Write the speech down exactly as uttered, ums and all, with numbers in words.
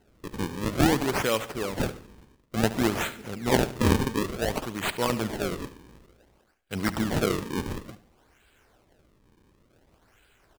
If you revealed yourself to us, and that you have no cause to respond in full, and we do so.